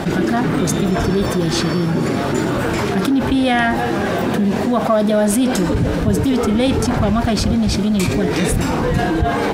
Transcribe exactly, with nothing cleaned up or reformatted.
mpaka positivity rate ya ishirini. Lakini pia tulikuwa kwa wajawazito positivity rate kwa mwaka ishirini ishirini ilikuwa tisa.